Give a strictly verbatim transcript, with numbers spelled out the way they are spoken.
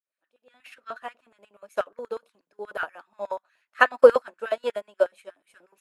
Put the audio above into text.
这边适合 hiking 的那种小路都挺多的，然后他们会有很专业的那个选选路